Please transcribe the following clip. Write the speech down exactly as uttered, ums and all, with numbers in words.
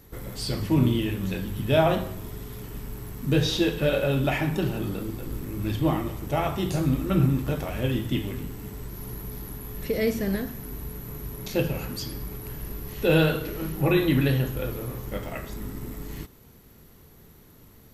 السيمفونية المزاد الإذاعي باش لحنت لها المجموعة من القطع، عطيتها منهم القطعة هذه تيفولي. في أي سنة؟ ثلاثة وخمسين. وريني بالله قطعة.